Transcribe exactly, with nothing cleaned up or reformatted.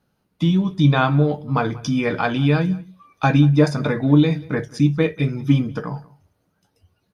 Tiu tinamo, malkiel aliaj, ariĝas regule precipe en vintro.